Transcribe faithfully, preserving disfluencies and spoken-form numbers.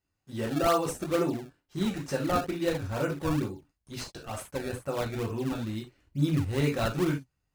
ಎಲ್ಲಾ ವಸ್ತುಗಳು ಹೀಗ್ ಚೆಲ್ಲಾಪಿಲ್ಲಿಯಾಗಿ ಹರಡ್ಕೊಂಡು ಇಷ್ಟ್ ಅಸ್ತವ್ಯಸ್ತವಾಗಿರೋ ರೂಮಲ್ಲಿ ನೀನ್ ಹೇಗಾದ್ರೂ